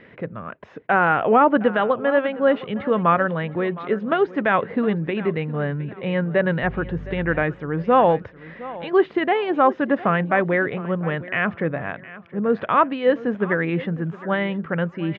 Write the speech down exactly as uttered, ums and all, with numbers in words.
could not. Uh, while the development of English into a modern language is most about who invaded England and then an effort to standardize the result, English today is also defined by where England went after that. The most obvious is the variations in slang, pronunciation,